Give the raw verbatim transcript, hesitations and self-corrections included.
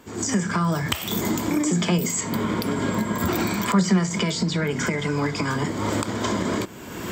It's his collar. It's his case. Force Investigation's already cleared him working on it.